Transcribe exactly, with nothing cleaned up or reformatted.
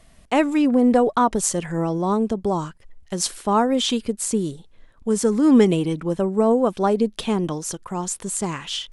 Every window opposite her along the block, as far as she could see, was illuminated with a row of lighted candles across the sash.